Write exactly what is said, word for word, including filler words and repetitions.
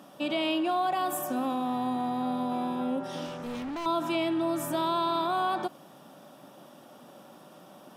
Em oração, remove-nos a